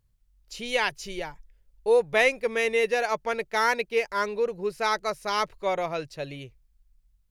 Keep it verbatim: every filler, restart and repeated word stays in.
छिया छिया! ओ bank manager अपन कानकेँ आँगुर घुसा कऽ साफ कऽ रहल छलीह।